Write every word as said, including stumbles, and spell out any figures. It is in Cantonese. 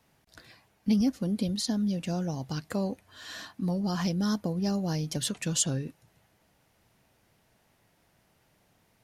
另一款點心要咗蘿蔔糕，冇話係孖寶優惠就縮咗水